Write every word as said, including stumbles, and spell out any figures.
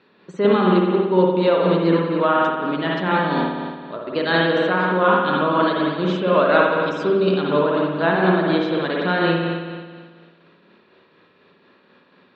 kusema mlipuko pia umejeruhi watu kumi na tano. Wapiganaji wa Sahwa ambao wanajumuishwa Waarabu wa Kisuni ambao waliungana na majeshi ya Marekani